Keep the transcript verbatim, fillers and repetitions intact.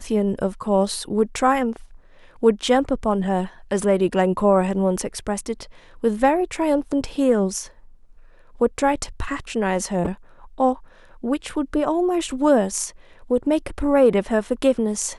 Baratheon, of course, would triumph, would jump upon her, as Lady Glencora had once expressed it, with very triumphant heels, would try to patronize her, or, which would be almost worse, would make a parade of her forgiveness,